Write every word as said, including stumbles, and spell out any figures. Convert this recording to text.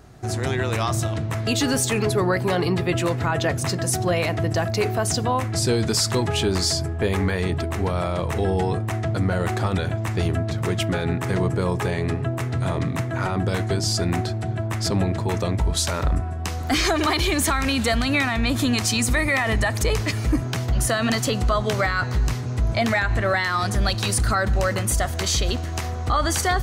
It's really, really awesome. Each of the students were working on individual projects to display at the Duct Tape Festival. So the sculptures being made were all Americana themed, which meant they were building um, hamburgers and someone called Uncle Sam. My name's Harmony Denlinger and I'm making a cheeseburger out of duct tape. So I'm gonna take bubble wrap and wrap it around and like use cardboard and stuff to shape all the stuff.